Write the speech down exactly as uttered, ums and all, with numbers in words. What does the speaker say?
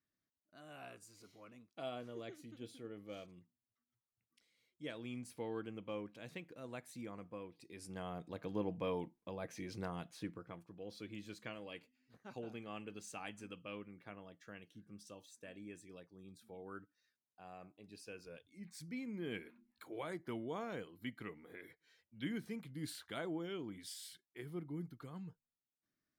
Uh, it's disappointing. Uh, and Alexei just sort of, um, yeah, leans forward in the boat. I think Alexei on a boat is not, like a little boat, Alexei is not super comfortable. So he's just kind of like holding on to the sides of the boat and kind of like trying to keep himself steady as he like leans forward. Um, and just says, uh, it's been uh, quite a while, Vikram. Uh, do you think this sky whale is ever going to come?